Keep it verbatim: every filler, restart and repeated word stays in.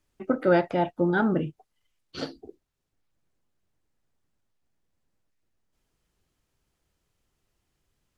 porque voy a quedar con hambre.